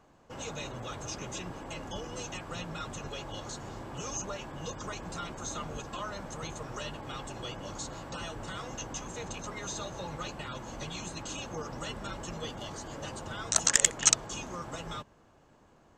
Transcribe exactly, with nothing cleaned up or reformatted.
Only available by prescription and only at Red Mountain Weight Loss. Lose weight, look great in time for summer with R M three from Red Mountain Weight Loss. Dial pound two fifty from your cell phone right now and use the keyword Red Mountain Weight Loss. That's pound two fifty, keyword Red Mountain.